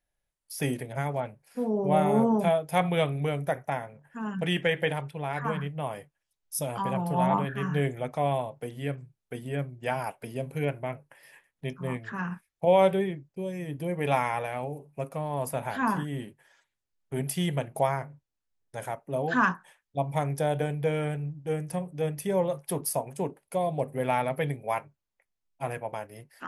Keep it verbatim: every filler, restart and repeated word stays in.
สี่ถึงห้าวันโว่าหถ้าถ้าเมืองเมืองต่างๆพอดีค่ะไปไปทำธุระด้วยนิดค่ะหน่อยสอ๋อไปทำธุระด้วยนิดนึงค่ะแล้วก็ไปเยี่ยมไปเยี่ยมญาติไปเยี่ยมเพื่อนบ้างนิดอ๋อนึงค่ะเพราะว่าด้วยด้วยด้วยเวลาแล้วแล้วก็สถานที่ค่ะพื้นที่มันกว้างนะครับแล้วค่ะลำพังจะเดินเดินเดินท่องเดินเที่ยวจุดสองจุดก็หมดเวลาแล้วไปหนึ่งวันอะไรประมาณนี้